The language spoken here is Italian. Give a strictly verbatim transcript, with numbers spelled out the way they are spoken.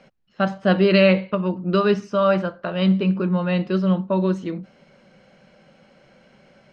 far sapere proprio dove sto esattamente in quel momento. Io sono un po' così.